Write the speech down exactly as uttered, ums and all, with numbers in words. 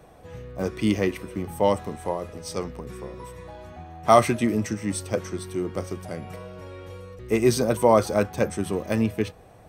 and a pH between five point five and seven point five. How should you introduce tetras to a better tank? It isn't advised to add tetras or any fish